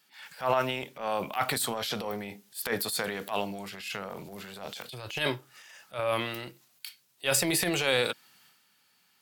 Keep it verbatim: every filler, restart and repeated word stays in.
Chalani, uh, aké sú vaše dojmy z tejto série? Palo, môžeš, uh, môžeš začať. Začnem. Um, ja si myslím, že